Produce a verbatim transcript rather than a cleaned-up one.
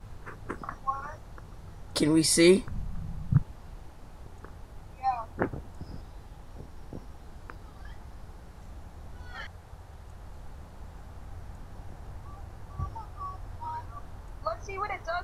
What? Can we see? Yeah. Let's see what it does